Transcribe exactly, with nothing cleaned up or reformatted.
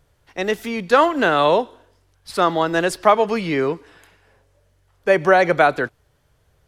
And if you don't know someone, then it's probably you. They brag about their